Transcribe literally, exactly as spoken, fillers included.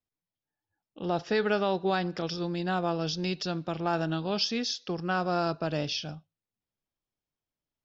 La febre del guany que els dominava a les nits en parlar de negocis tornava a aparèixer.